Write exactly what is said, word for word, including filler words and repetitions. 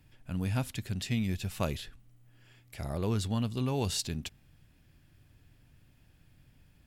and we have to continue to fight. Carlow is one of the lowest in